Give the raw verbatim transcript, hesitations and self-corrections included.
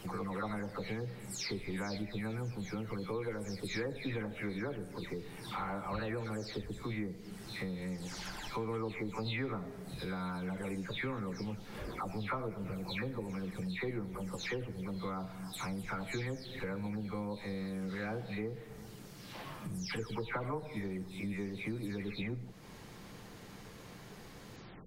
un cronograma de actuaciones que se irá diseñando en función sobre todo de las necesidades y de las prioridades, porque ahora ya una vez que se estudie eh, todo lo que conlleva la, la rehabilitación, lo que hemos apuntado tanto en el convento como en el cementerio, en cuanto a accesos, en cuanto a, a instalaciones, será el momento eh, real de presupuestarlo y de, y de decidir y de definir